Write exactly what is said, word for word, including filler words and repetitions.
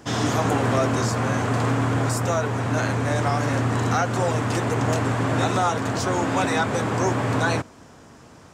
I'm all about this, man. I started with nothing, man. Out here, I go and get the money. I know how to control money. I've been broke.